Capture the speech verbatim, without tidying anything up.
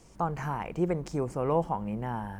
ตอนถ่ายที่เป็นคิวโซโล่ของนินา